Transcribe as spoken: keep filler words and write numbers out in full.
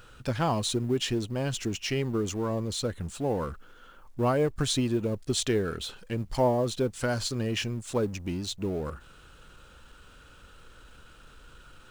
the house, in which his master's chambers were on the second floor, Raya proceeded up the stairs, and paused at Fascination Fledgeby's door.